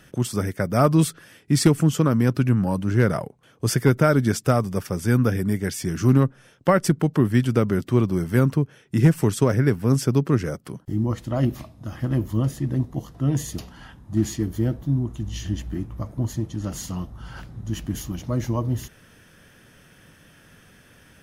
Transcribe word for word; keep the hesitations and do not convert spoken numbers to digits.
custos arrecadados e seu funcionamento de modo geral. O secretário de Estado da Fazenda, René Garcia Júnior, participou por vídeo da abertura do evento e reforçou a relevância do projeto. E mostrar a relevância e da importância desse evento no que diz respeito à conscientização das pessoas mais jovens.